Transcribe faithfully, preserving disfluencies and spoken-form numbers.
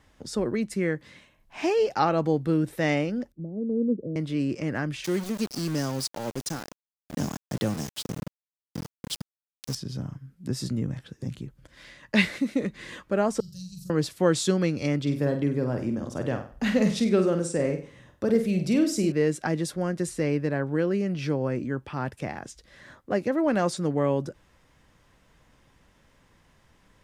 So it reads here, "Hey, Audible Boo Thing. My name is Angie, and I'm sure you get emails all the time." No, I don't actually. This is um this is new actually. Thank you. But also for, for assuming, Angie, that I do get a lot of emails. I don't. She goes on to say, "But if you do see this, I just wanted to say that I really enjoy your podcast. Like everyone else in the world,